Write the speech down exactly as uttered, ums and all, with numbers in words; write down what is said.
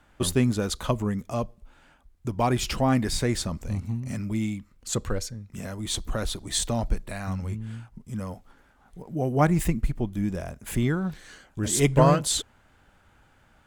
those things as covering up. The body's trying to say something, mm-hmm. and we suppressing. Yeah, we suppress it. We stomp it down. Mm-hmm. We, you know, well, why do you think people do that? Fear, response. Ignorance?